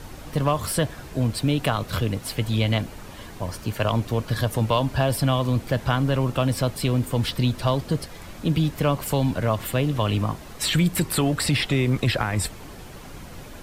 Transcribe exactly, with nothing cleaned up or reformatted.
erwachsen und mehr Geld können zu verdienen. Was die Verantwortlichen vom Bahnpersonal und der Pendlerorganisation vom Streit halten, im Beitrag von Raphael Wallimann. Das Schweizer Zugsystem ist eins